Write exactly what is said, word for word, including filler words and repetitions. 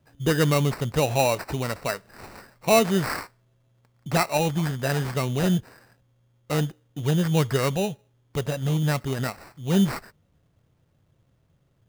bigger moments than Phil Hawes to win a fight. Hawes has got all of these advantages on Win, and Win is more durable, but that may not be enough. Win's